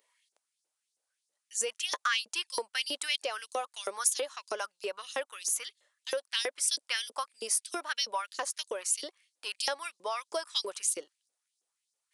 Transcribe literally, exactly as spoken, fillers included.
যেতিয়া I T কোম্পানীটোৱে তেওঁলোকৰ কৰ্মচাৰীসকলক ব্যৱহাৰ কৰিছিল আৰু তাৰ পিছত তেওঁলোকক নিষ্ঠুৰভাৱে বৰ্খাস্ত কৰিছিল, তেতিয়া মোৰ বৰকৈ খং উঠিছিল।